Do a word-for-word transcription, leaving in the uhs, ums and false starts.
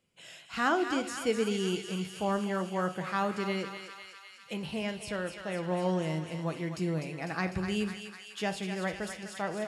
How did Civity inform your work, or how did it enhance or play a role in, in what you're doing? And I believe, Jess, are you the right person to start with?